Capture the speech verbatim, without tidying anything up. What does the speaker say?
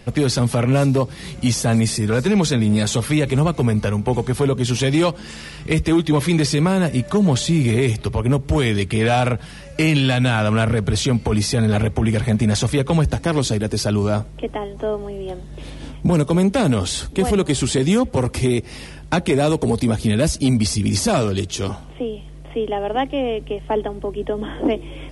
partido de San Fernando y San Isidro. La tenemos en línea, Sofía, que nos va a comentar un poco qué fue lo que sucedió este último fin de semana y cómo sigue esto, porque no puede quedar en la nada una represión policial en la República Argentina. Sofía, ¿cómo estás? Carlos Aira te saluda. ¿Qué tal? Todo muy bien. Bueno, comentanos, ¿qué bueno. fue lo que sucedió? Porque ha quedado, como te imaginarás, invisibilizado el hecho. Sí, sí, la verdad que, que falta un poquito más de,